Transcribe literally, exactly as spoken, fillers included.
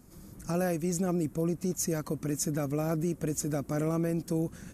ale aj významní politici ako predseda vlády, predseda parlamentu,